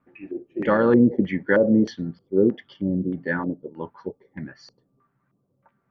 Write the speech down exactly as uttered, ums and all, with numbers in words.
Darling, could you grab me some throat candy down at the local chemist?